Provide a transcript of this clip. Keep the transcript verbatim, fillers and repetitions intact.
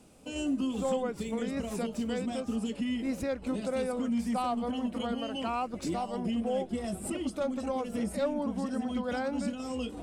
Sou feliz, satisfeitas, dizer que o trailer estava muito bem marcado, que estava muito bom, e portanto nós é um orgulho muito grande.